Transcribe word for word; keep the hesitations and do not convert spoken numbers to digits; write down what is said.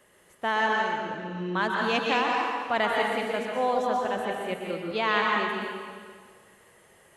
está más vieja para hacer ciertas cosas, para hacer ciertos viajes.